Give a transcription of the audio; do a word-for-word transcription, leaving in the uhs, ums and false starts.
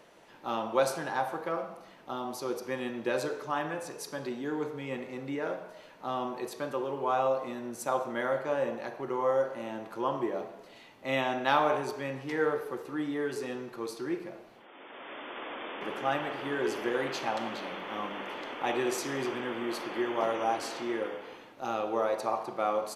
Um, Western Africa, um, so it's been in desert climates. It spent a year with me in India. Um, it spent a little while in South America, in Ecuador and Colombia. And now it has been here for three years in Costa Rica. The climate here is very challenging. Um, I did a series of interviews for GearWire last year uh, where I talked about